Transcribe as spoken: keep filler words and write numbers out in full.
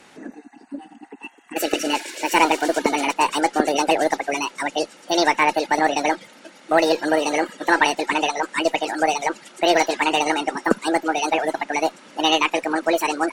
அரசியல் கட்சியினர் பிரச்சாரங்கள் பொதுக்கூட்டங்கள் நடத்த ஐம்பத்தி மூன்று இடங்கள் ஒதுக்கப்பட்டுள்ளன. அவற்றில் தேனி வட்டாரத்தில் பதினோரு இடங்களும், போடியில் ஒன்பது இடங்களும், உத்தமபாளையத்தில் பன்னெண்டு இடங்களும், ஆண்டிப்பட்டியில் ஒன்பது இடங்களும், பெரியகுளத்தில் பன்னெண்டு இடங்களும் என்று மொத்தம் ஐம்பத்தி மூன்று இடங்கள் ஒதுக்கப்பட்டுள்ளது. இரண்டு நாட்களுக்கு முன் போலீசாரின் முன்